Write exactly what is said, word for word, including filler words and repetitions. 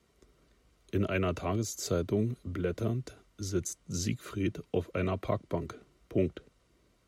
In einer Tageszeitung blätternd sitzt Siegfried auf einer Parkbank. Punkt.